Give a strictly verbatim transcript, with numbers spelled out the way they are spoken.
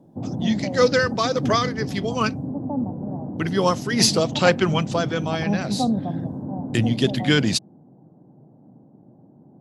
You can go there and buy the product if you want. But if you want free stuff, type in one five M I N S and you get the goodies.